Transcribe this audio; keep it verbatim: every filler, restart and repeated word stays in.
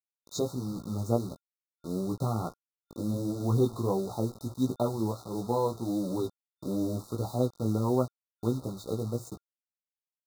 شاف مذلة وتعب وهجرة وحاجات كتير قوي وحروبات وفتوحات، فاللي هو وانت مش قادر بس